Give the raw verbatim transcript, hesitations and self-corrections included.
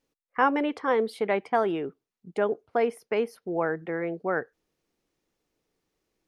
How many times should I tell you, don't play Space War during work?